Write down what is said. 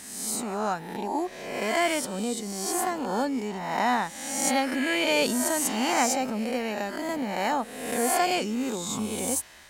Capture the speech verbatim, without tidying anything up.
수요 그리고 메달을 전해주는 시상 요원들입니다. 지난 금요일에 인천 장애인 아시아 경기대회가 끝났는데요. 결산의 의미로 준비를 했습니다.